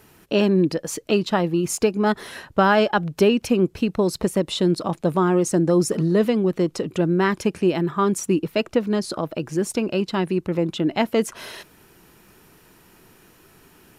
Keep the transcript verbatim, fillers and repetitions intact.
end H I V stigma by updating people's perceptions of the virus, and those living with it dramatically enhance the effectiveness of existing H I V prevention efforts.